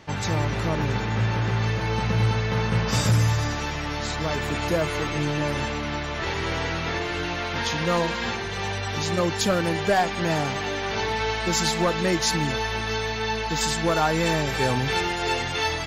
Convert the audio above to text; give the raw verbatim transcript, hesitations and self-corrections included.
John Connor. It's life or death with me, man. But you know, there's no turning back now. This is what makes me. This is what I am. Feel me?